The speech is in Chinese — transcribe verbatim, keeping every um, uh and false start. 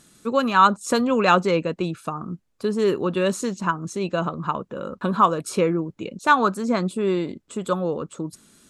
如果你要深入了解一个地方，就是我觉得市场是一个很好的很好的切入点。像我之前去去中国出